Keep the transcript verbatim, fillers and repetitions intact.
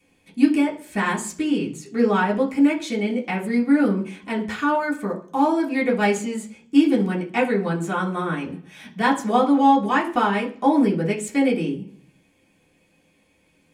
You get fast speeds, reliable connection in every room, and power for all of your devices, even when everyone's online. That's wall-to-wall Wi-Fi only with Xfinity.